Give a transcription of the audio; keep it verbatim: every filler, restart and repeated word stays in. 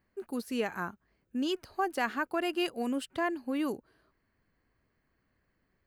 ᱠᱩᱥᱤᱭᱟᱜᱼᱟ ᱾ ᱱᱤᱛ ᱦᱚᱸ ᱡᱟᱦᱟᱸ ᱠᱚᱨᱮ ᱜᱮ ᱚᱱᱩᱥᱴᱷᱟᱱ ᱦᱩᱭᱩᱜ